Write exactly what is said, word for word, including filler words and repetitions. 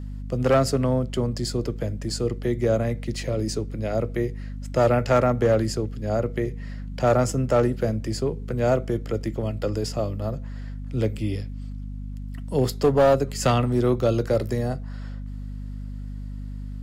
पंद्रह सौ नौ चौंती सौ तो पैंती सौ रुपये, ग्यारह इक्की छियाली सौ पंजाह रुपये, सतारह अठारह बयाली सौ पंजाह रुपये, अठारह संताली पैंती सौ पंजाह रुपये प्रति क्वांटल के हिसाब नाल लगी है। उस तो बाद किसान वीरों गल करते हैं